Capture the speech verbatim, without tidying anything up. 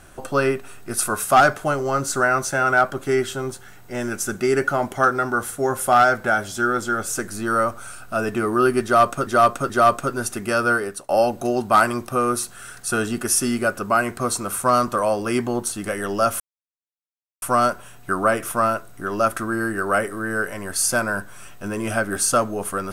plate. It's for five point one surround sound applications, and it's the Datacom part number four five dash zero zero six zero. Uh, they do a really good job put job put job putting this together. It's all gold binding posts. So as you can see, you got the binding posts in the front. They're all labeled. So you got your left front, your right front, your left rear, your right rear, and your center, and then you have your subwoofer in the